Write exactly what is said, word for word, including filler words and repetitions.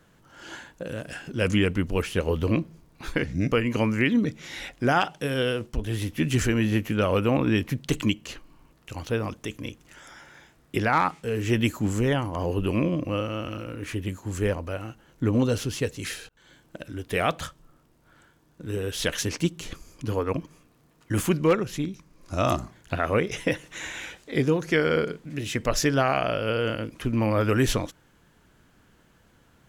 Euh, la ville la plus proche, c'est Redon. Mmh. Pas une grande ville, mais là, euh, pour des études, j'ai fait mes études à Redon, des études techniques. Je rentrais dans le technique. Et là, euh, j'ai découvert, à Redon, euh, j'ai découvert ben, le monde associatif. Le théâtre, le cercle celtique de Redon, le football aussi. Ah, ah oui. Et donc, euh, j'ai passé là euh, toute mon adolescence.